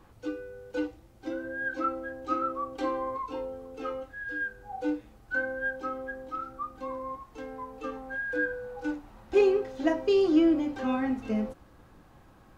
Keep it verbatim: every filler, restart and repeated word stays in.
Pink fluffy unicorns dance.